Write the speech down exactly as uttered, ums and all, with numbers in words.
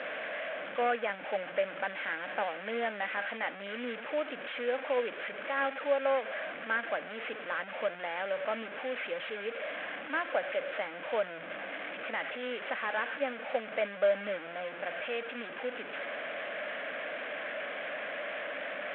ก็ยังคงเป็นปัญหาต่อเนื่องนะคะขณะนี้มีผู้ติดเชื้อโควิด สิบเก้า ทั่วโลกมากกว่ายี่สิบล้านคนแล้วแล้วก็มีผู้เสียชีวิตมากกว่าเจ็ดแสนคนขณะที่สหรัฐยังคงเป็นเบอร์หนึ่งในประเทศที่มีผู้ติด